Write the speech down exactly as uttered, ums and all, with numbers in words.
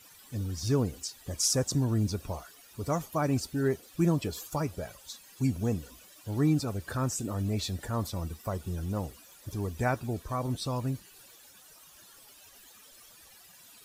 and resilience that sets Marines apart. With our fighting spirit, we don't just fight battles, we win them. Marines are the constant our nation counts on to fight the unknown. And through adaptable problem solving,